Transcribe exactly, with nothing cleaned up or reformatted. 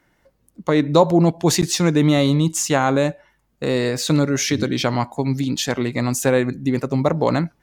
Poi dopo un'opposizione dei miei iniziale eh, sono riuscito, diciamo, a convincerli che non sarei diventato un barbone,